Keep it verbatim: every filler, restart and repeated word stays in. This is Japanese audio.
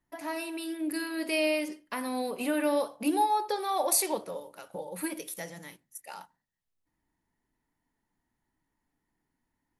タイミングで、あの、いろいろリモートのお仕事がこう増えてきたじゃないですか。